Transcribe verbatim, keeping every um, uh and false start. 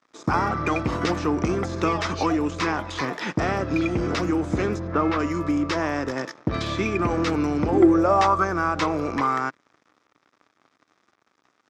I don't want your Insta or your Snapchat. Add me on your Finsta where you be bad at. She don't want no more love and I don't mind.